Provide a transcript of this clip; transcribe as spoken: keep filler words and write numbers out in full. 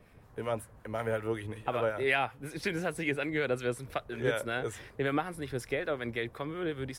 Wir machen's, machen wir halt wirklich nicht. Aber, aber ja, ja das, stimmt, das hat sich jetzt angehört, als wäre es ein, ein Witz, ja, ne? Nee, wir machen es nicht fürs Geld, aber wenn Geld kommen würde, würde ich